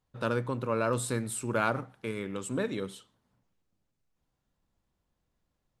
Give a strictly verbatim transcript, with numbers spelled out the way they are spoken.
tratar de controlar o censurar eh, los medios.